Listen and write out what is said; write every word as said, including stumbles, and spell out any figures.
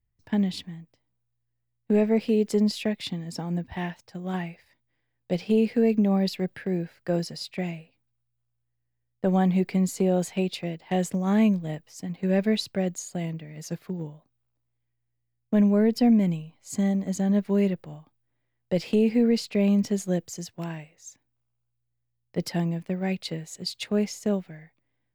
punishment. Whoever heeds instruction is on the path to life, but he who ignores reproof goes astray. The one who conceals hatred has lying lips, and whoever spreads slander is a fool. When words are many, sin is unavoidable, but he who restrains his lips is wise. The tongue of the righteous is choice silver,